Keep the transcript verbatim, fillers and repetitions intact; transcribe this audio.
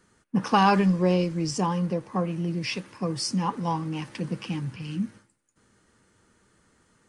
McLeod and Ray resigned their party leadership posts not long after the campaign.